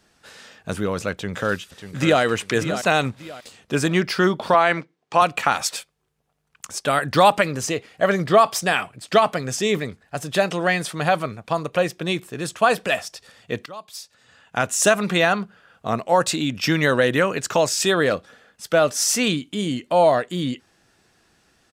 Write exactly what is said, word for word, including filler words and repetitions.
as we always like to encourage, to encourage the Irish business. The, and the, there's a new true crime podcast start dropping this e- everything drops now. It's dropping this evening as the gentle rains from heaven upon the place beneath. It is twice blessed. It drops at seven p.m. on R T E Junior Radio. It's called Serial, spelled C E R E